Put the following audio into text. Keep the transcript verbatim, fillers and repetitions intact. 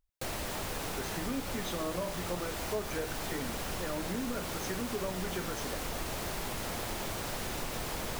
Questi gruppi sono noti come project team e ognuno è presieduto da un vicepresidente.